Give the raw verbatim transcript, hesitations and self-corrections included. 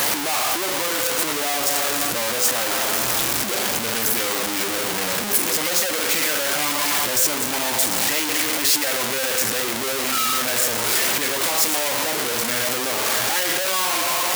About four burgers for twenty dollars. No, that's like the best deal we recommend. So make sure you go to kick out dot com. That stuff's going on today. Make sure y'all go get that today. It will. You know, so yeah, go pop some more bubble, man. Below. All right, but um.